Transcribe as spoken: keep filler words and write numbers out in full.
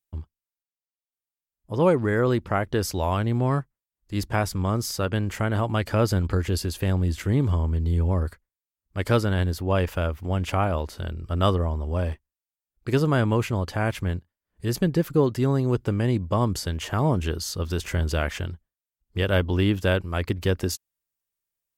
Although I rarely practice law anymore, these past months I've been trying to help my cousin purchase his family's dream home in New York. My cousin and his wife have one child and another on the way. Because of my emotional attachment, it has been difficult dealing with the many bumps and challenges of this transaction. Yet I believe that I could get this